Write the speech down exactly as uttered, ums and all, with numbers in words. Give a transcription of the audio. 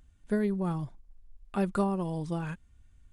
Very well. I've got all that.